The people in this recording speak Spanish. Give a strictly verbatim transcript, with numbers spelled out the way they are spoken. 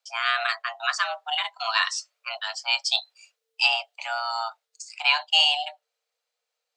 o sea, bastante masa muscular como grasa. Entonces, sí. Eh, pero creo que él